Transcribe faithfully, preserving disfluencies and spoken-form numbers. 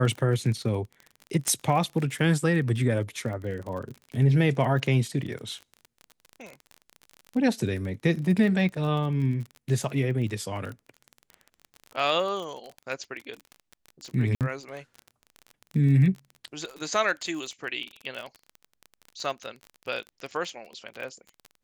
first person, so it's possible to translate it, but you gotta try very hard. And it's made by Arcane Studios. Hmm. What else did they make? Did, did they make um this? Yeah, they made Dishonored. Oh, that's pretty good. That's a pretty mm-hmm. good resume. Mm-hmm. Dishonored two was pretty, you know, something, but the first one was fantastic.